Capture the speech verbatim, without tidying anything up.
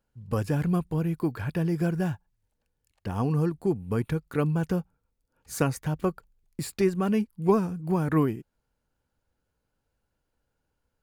बजारमा परेको घाटाले गर्दा टाउनहलको बैठकक्रममा त संस्थापक स्टेजमा नै ग्वाँ ग्वाँ रोए।